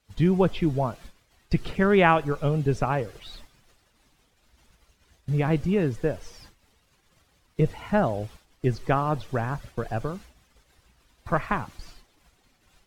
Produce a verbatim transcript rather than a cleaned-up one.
do what you want, to carry out your own desires. And the idea is this: if hell is God's wrath forever, perhaps,